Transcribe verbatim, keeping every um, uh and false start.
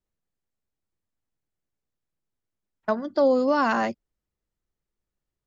Giống tôi quá à.